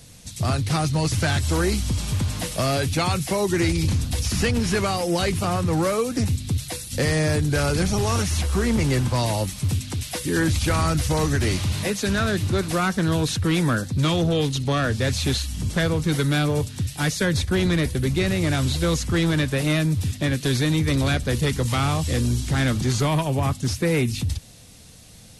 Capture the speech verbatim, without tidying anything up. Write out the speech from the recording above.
on Cosmos Factory. Uh, John Fogerty sings about life on the road, and uh, there's a lot of screaming involved. Here's John Fogerty. It's another good rock and roll screamer. No holds barred. That's just pedal to the metal. I start screaming at the beginning, and I'm still screaming at the end. And if there's anything left, I take a bow and kind of dissolve off the stage.